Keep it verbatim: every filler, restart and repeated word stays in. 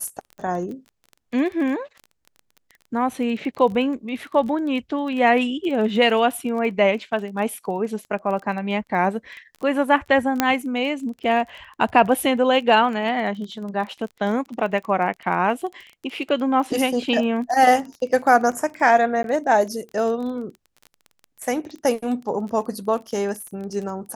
extrair. Uhum. Nossa, e ficou bem, e ficou bonito, e aí eh, gerou assim uma ideia de fazer mais coisas para colocar na minha casa, coisas artesanais mesmo, que a- acaba sendo legal, né? A gente não gasta tanto para decorar a casa e fica do nosso E fica, jeitinho. é, fica com a nossa cara, não é verdade? Eu sempre tenho um, po- um pouco de bloqueio, assim, de não